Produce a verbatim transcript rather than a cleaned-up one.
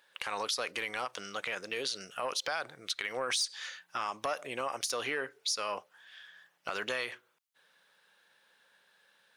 kind of looks like getting up and looking at the news and, oh, it's bad and it's getting worse. Um, but, you know, I'm still here. So another day.